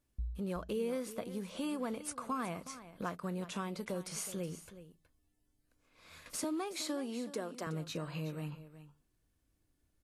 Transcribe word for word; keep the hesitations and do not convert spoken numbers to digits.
in your ears that you hear when it's quiet, like when you're trying to go to sleep. So make sure you don't damage your hearing.